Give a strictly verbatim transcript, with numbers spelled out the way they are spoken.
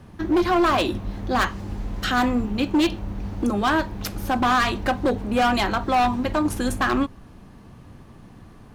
ไม่เท่าไหร่หลักพันนิดๆหนูว่าสบายกระปุกเดียวเนี่ยรับรองไม่ต้องซื้อซ้ำ